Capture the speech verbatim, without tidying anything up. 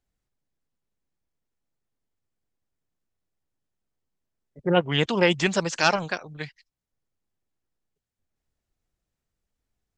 Tapi lagunya tuh legend sampai sekarang, Kak. Udah.